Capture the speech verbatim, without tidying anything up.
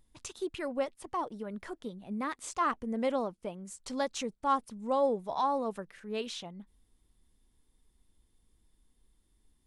To keep your wits about you in cooking and not stop in the middle of things, to let your thoughts rove all over creation.